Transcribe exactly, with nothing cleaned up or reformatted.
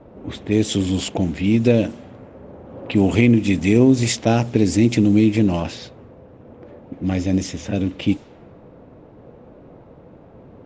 Os textos nos convidam que o reino de Deus está presente no meio de nós, mas é necessário que